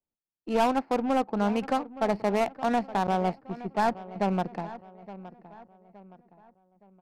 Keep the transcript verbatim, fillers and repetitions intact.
Hi ha una fórmula econòmica per a saber on està l'elasticitat del mercat.